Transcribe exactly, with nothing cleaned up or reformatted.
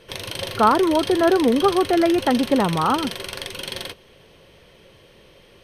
Car ஓட்டுநரும் உங்க ஹோட்டல்லையே தங்கிக்கலாமா?